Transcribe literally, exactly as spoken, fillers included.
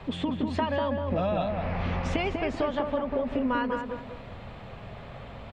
o surto de sarampo. Ah. Seis pessoas já foram confirmadas